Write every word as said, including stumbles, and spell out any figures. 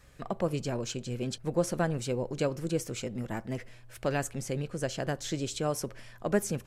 Opowiedziało się dziewięć. W głosowaniu wzięło udział dwudziestu siedmiu radnych. W podlaskim sejmiku zasiada trzydzieści osób. Obecnie w